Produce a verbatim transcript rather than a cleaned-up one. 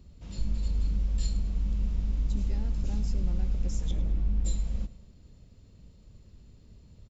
чемпионат франции монако псж